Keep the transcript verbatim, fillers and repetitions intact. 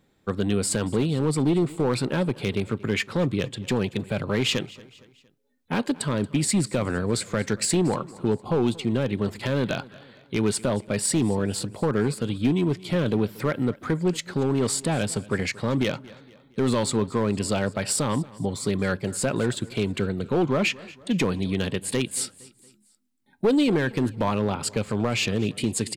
of the new assembly and was a leading force in advocating for British Columbia to join Confederation. At the time, B C's governor was Frederick Seymour, who opposed uniting with Canada. It was felt by Seymour and his supporters that a union with Canada would threaten the privileged colonial status of British Columbia. There was also a growing desire by some, mostly American settlers who came during the gold rush, to join the United States. When the Americans bought Alaska from Russia in eighteen sixty-nine,